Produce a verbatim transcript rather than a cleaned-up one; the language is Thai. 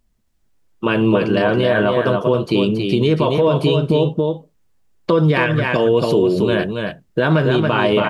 มันหมดแล้วเนี่ยเราก็ต้องโค่นทิ้งทีนี้พอโค่นทิ้งปุ๊บต้นยางมันโตสูงอ่ะแล้วมันมีใบอ่ะ